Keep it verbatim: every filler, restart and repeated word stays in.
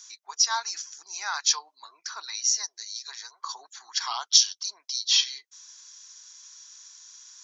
美国加利福尼亚州蒙特雷县的一个人口普查指定地区。